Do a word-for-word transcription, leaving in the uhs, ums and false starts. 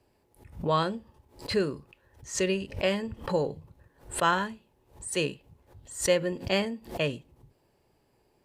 one, two, three, and four, five, six, seven, and eight.